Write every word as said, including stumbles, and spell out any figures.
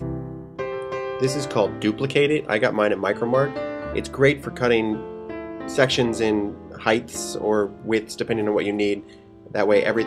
This is called Duplicate It. I got mine at Micromark. It's great for cutting sections in heights or widths depending on what you need. That way everything